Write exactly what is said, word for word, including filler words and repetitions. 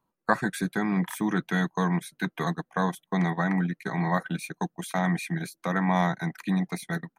Kahjuks ei toimunud suure töökoormuse tõttu aga praostkonna vaimulikke omavahelisi kokkusaamisi, millest Taremaa end kinnitas väga